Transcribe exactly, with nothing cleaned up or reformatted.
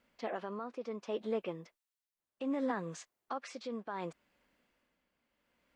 of a multidentate ligand. In the lungs, oxygen binds